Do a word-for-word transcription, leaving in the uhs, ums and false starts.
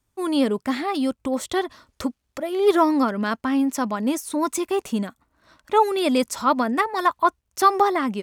उनीहरूकहाँ यो टोस्टर थुप्रै रङहरूमा पाइन्छ भन्ने सोचेकै थिइनँ र उनीहरूले छ भन्दा मलाई अचम्भ लाग्यो।